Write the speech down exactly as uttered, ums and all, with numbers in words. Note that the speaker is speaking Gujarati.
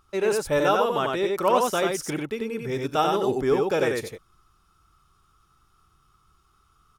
વાયરસ ફેલાવવા માટે ક્રોસ સાઇટ સ્ક્રિપ્ટિંગની ભેદતાનો ઉપયોગ કરે છે.